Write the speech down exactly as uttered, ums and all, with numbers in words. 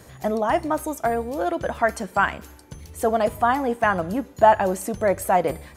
And live mussels are a little bit hard to find. So when I finally found them, you bet I was super excited